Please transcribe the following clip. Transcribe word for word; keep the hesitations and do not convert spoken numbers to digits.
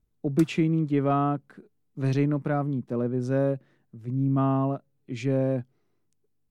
obyčejný divák veřejnoprávní televize vnímal, že